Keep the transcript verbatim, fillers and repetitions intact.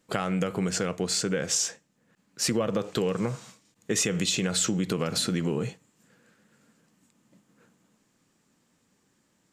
Kanda come se la possedesse. Si guarda attorno e si avvicina subito verso di voi.